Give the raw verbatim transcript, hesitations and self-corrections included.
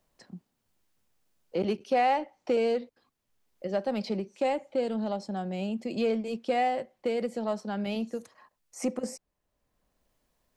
Ele quer ter, exatamente, ele quer ter um relacionamento e ele quer ter esse relacionamento, se possível,